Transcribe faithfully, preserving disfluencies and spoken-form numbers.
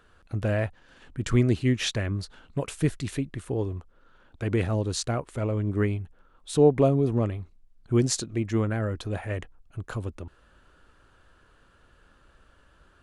And there, between the huge stems, not fifty feet before them, they beheld a stout fellow in green, sore blown with running, who instantly drew an arrow to the head and covered them.